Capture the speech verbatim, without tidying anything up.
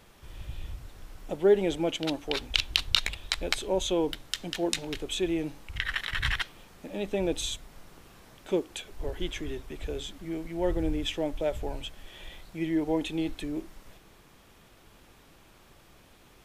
Abrading is much more important. That's also important with obsidian and anything that's cooked or heat treated, because you, you are going to need strong platforms. Either you're going to need to